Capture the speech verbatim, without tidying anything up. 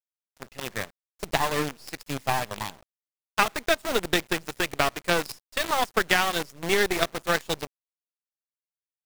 per kilogram. It's one dollar sixty-five a mile. I think that's one of the big things to think about, because ten miles per gallon is near the upper threshold of